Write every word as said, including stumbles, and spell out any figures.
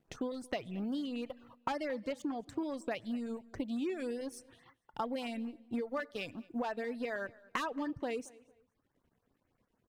tools that you need, are there additional tools that you could use uh, when you're working, whether you're at one place